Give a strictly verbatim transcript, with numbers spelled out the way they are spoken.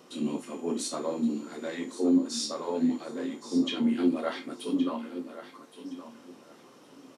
فقل سلام علیکم. السلام علیکم جمیعا و رحمت الله و برکاته.